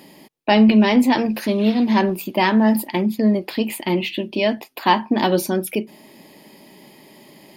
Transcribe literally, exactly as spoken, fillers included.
Beim gemeinsamen Trainieren haben sie damals einzelne Tricks einstudiert, traten aber sonst getrennt auf.